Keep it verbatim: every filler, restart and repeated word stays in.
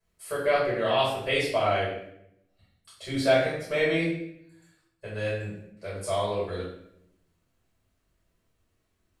frick up and you're off the pace by two seconds maybe, and then then it's all over.